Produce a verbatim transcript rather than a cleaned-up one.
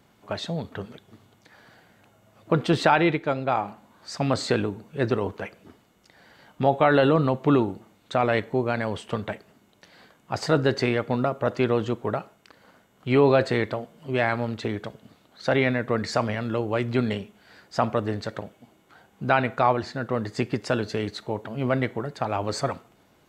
అవకాశం ఉంటుంది. కొంచెం శారీరకంగా సమస్యలు ఎదురవుతాయి. మోకాళ్ళలో నొప్పులు చాలా ఎక్కువగానే వస్తుంటాయి. అశ్రద్ధ చేయకుండా ప్రతిరోజు కూడా యోగా చేయటం, వ్యాయామం చేయటం, సరి అయినటువంటి సమయంలో వైద్యుణ్ణి సంప్రదించటం, దానికి కావలసినటువంటి చికిత్సలు చేయించుకోవటం, ఇవన్నీ కూడా చాలా అవసరం.